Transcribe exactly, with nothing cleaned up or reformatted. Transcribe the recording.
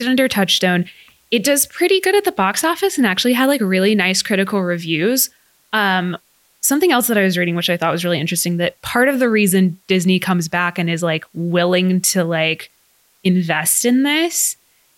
under Touchstone. It does pretty good at the box office and actually had like really nice critical reviews. Um, something else that I was reading, which I thought was really interesting, that part of the reason Disney comes back and is like willing to like invest in this